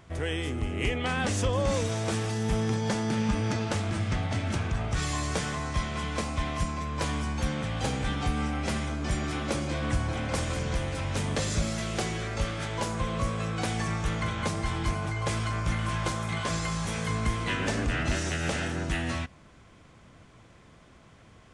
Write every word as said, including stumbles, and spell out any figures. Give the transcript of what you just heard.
In my soul,